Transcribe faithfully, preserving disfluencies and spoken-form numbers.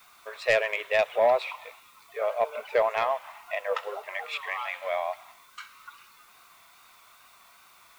had any death loss up until now, and they're working extremely well.